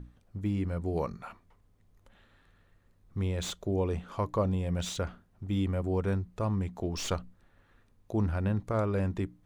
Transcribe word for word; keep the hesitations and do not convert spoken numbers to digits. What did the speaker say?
viime vuonna. Mies kuoli Hakaniemessä viime vuoden tammikuussa, kun hänen päälleen tippui